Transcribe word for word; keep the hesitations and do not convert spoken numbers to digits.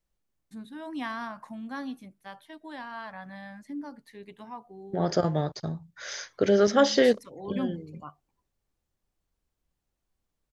무슨 소용이야. 건강이 진짜 최고야. 라는 생각이 들기도 하고. 맞아, 맞아. 그래서 음, 사실, 진짜 어려운 것 음, 같아.